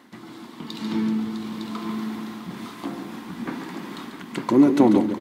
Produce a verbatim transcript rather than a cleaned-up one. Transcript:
Donc en attendant